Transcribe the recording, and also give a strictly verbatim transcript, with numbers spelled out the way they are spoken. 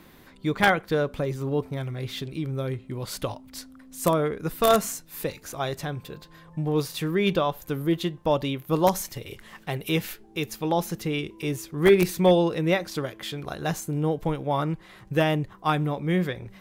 Your character plays the walking animation even though you are stopped. So the first fix I attempted was to read off the rigid body velocity, and if its velocity is really small in the x direction, like less than zero point one, then I'm not moving.